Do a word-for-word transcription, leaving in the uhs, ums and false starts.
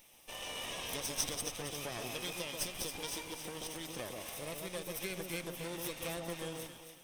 Yes, it's just the first foul. Let me tell you, Simpson missing the first free throw. But I think that this game, a game of moves and counter moves.